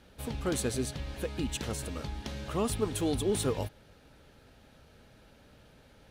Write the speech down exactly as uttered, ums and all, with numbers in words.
different processes for each customer. Craftsman Tools also offers